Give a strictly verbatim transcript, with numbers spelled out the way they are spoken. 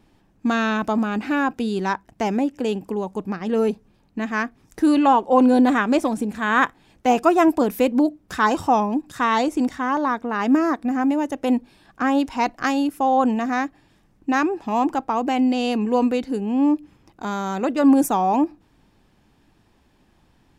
มาประมาณห้าปีละแต่ไม่เกรงกลัวกฎหมายเลยนะคะคือหลอกโอนเงินนะคะไม่ส่งสินค้าแต่ก็ยังเปิด Facebook ขายของขายสินค้าหลากหลายมากนะคะไม่ว่าจะเป็น iPad iPhone นะคะน้ำหอมกระเป๋าแบรนด์เนมรวมไปถึงรถยนต์มือสอง